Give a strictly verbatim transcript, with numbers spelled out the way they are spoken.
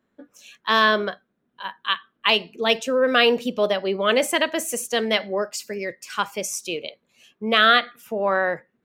Um, I, I like to remind people that we want to set up a system that works for your toughest student, not for